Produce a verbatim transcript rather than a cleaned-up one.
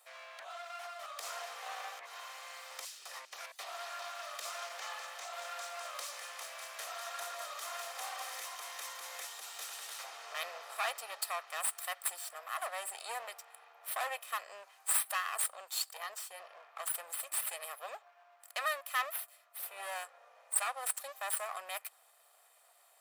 Mein heutiger Talkgast treibt sich normalerweise eher mit vollbekannten Stars und Sternchen aus der Musikszene herum. Immer im Kampf für sauberes Trinkwasser und mehr